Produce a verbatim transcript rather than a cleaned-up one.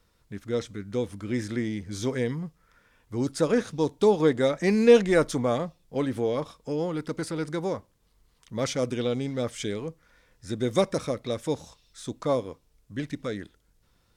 נפגש בדוב גריזלי זועם, והוא צריך באותו רגע אנרגיה עצומה, או לברוח, או לטפס על עץ גבוה. מה שהאדרנלין מאפשר, זה בבת אחת להפוך סוכר בלתי פעיל